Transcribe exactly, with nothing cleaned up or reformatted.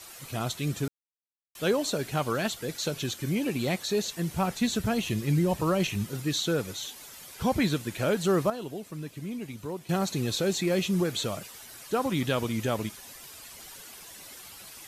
casting to. They also cover aspects such as community access and participation in the operation of this service. Copies of the codes are available from the Community Broadcasting Association website, w w w